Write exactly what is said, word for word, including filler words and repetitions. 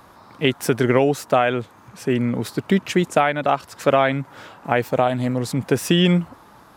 Jetzt der Grossteil sind aus der Deutschschweiz einundachtzig Vereine. Ein Verein haben wir aus dem Tessin